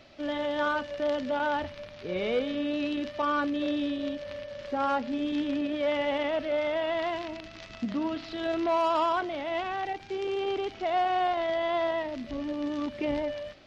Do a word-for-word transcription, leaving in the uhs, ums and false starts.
আসগার এই পানি চাহিয়ে রে দুশ্মনের তীর খেয়ে বুকে